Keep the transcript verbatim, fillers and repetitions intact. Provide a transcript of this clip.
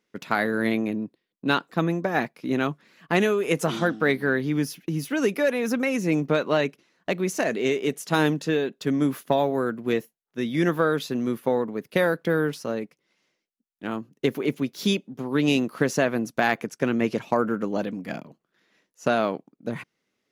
retiring and not coming back, you know? I know it's a heartbreaker. He was he's really good. He was amazing, but like like we said, it, it's time to to move forward with the universe and move forward with characters. Like, you know, if if we keep bringing Chris Evans back, it's going to make it harder to let him go. So there